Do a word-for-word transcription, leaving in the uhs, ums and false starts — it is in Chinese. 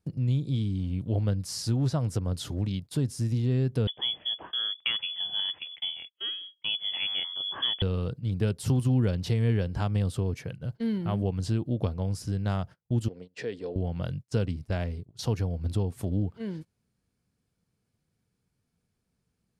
你以我们实务上怎么处理最直接的的你的出租人签约人他没有所有权的，嗯，啊，我们是物管公司，那屋主明确由我们这里在授权我们做服务，嗯，